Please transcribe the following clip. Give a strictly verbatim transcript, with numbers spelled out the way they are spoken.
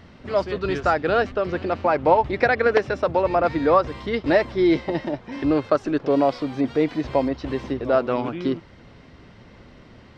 Nós tudo no Instagram, estamos aqui na Flyball. E eu quero agradecer essa bola maravilhosa aqui, né? Que, que não facilitou nosso desempenho, principalmente desse cidadão aqui.